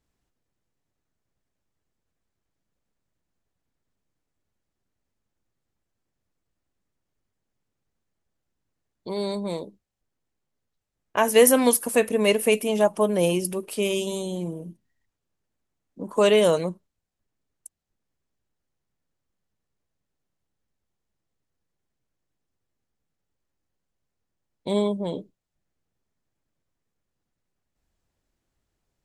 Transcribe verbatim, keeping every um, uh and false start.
Uhum. Às vezes a música foi primeiro feita em japonês do que em, em coreano. Uhum.